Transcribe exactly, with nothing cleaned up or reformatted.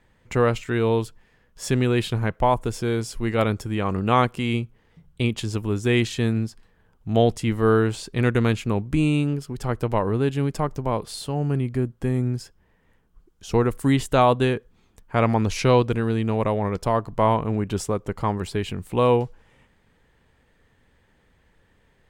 Terrestrials, simulation hypothesis. We got into the Anunnaki, ancient civilizations, multiverse, interdimensional beings. We talked about religion. We talked about so many good things. Sort of freestyled it. Had him on the show. Didn't really know what I wanted to talk about. And we just let the conversation flow.